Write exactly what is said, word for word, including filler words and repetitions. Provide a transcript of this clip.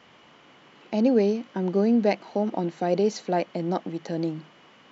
anyway I'm going back home on Friday's flight and not returning